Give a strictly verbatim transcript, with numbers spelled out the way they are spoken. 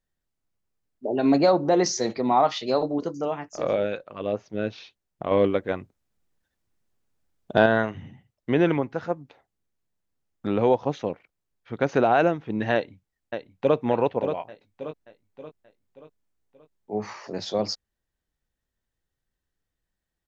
لما جاوب ده لسه يمكن ما اعرفش جاوبه وتفضل واحد صفر. آه خلاص ماشي، اقول لك انا. آه مين المنتخب اللي هو خسر في كأس العالم في النهائي ثلاث مرات ورا بعض؟ اوف ده سؤال